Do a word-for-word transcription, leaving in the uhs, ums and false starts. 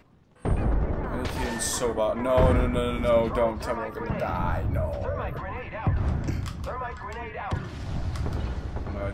Anakin's so bad. No, no, no, no, no. Don't tell me I'm gonna die. No. Thermite grenade out. Thermite grenade out.